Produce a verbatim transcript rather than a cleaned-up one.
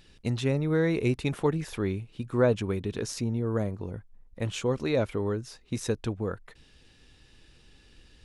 In January eighteen forty-three, he graduated as senior wrangler, and shortly afterwards he set to work.